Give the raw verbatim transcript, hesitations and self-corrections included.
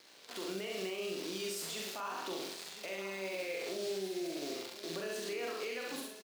neném, e isso de fato é o, o brasileiro, ele acostuma